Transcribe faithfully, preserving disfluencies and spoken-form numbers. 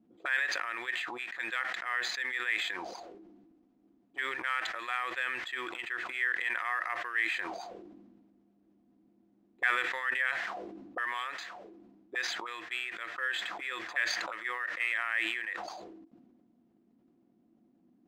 planet on which we conduct our simulations. Do not allow them to interfere in our operations. California, Vermont, this will be the first field test of your A I units.